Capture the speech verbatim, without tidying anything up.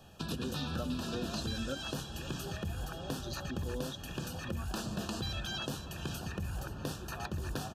drum brake cylinder जिसकी cost